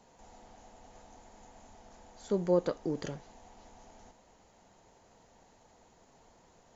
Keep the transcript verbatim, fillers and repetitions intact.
суббота утро